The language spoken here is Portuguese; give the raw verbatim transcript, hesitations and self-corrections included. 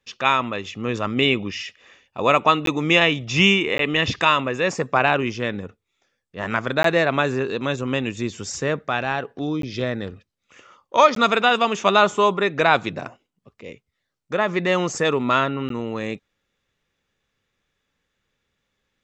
cambas, meus amigos. Agora, quando digo minha I G, é minhas cambas, é separar o gênero. Na verdade, era mais, mais ou menos isso, separar o gênero. Hoje, na verdade, vamos falar sobre grávida. Ok. Grávida é um ser humano, não é?